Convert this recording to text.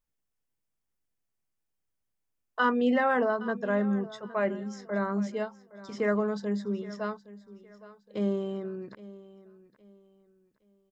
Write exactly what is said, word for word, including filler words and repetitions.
A mí la verdad me atrae mucho París, Francia. Quisiera conocer Suiza. Em,